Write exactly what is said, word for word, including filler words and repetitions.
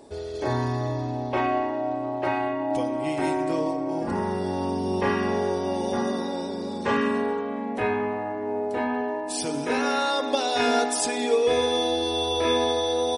Salamat sa'yo.